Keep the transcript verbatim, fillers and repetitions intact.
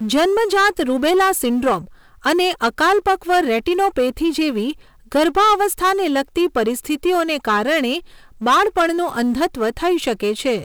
જન્મજાત rubella syndrome અને અકાલપક્વ retinopathy જેવી ગર્ભાવસ્થાને લગતી પરિસ્થિતિઓને કારણે બાળપણનું અંધત્વ થઈ શકે છે.